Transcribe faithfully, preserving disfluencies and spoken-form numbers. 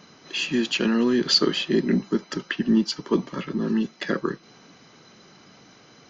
He is generally associated with the Piwnica pod Baranami cabaret.